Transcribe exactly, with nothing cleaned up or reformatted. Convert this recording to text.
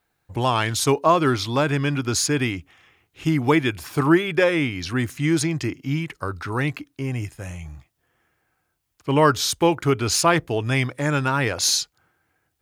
blind, so others led him into the city. He waited three days, refusing to eat or drink anything. The Lord spoke to a disciple named Ananias.